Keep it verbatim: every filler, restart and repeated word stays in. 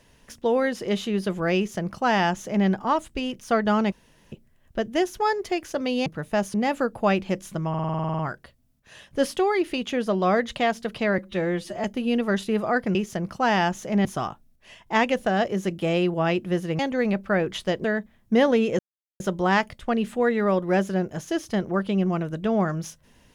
explores issues of race and class in an offbeat, sardonic way. But this one takes a meander. Professor never quite hits the mark. The story features a large cast of characters at the University of Arkansas and class in Arkansas. Agatha is a gay, white, visiting, pandering approach that Millie is a black, twenty-four-year-old resident assistant working in one of the dorms.